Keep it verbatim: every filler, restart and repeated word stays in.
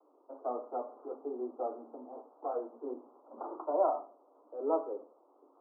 I'll you'll see these guys in some S K G. They are. They're lovely.